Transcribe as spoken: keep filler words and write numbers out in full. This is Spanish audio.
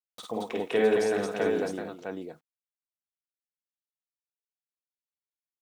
como que quede estar en otra liga.